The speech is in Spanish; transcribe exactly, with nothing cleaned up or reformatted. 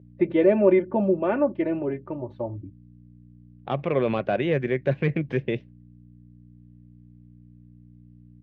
Si quiere morir como humano o quiere morir como zombie. Ah, pero lo mataría directamente.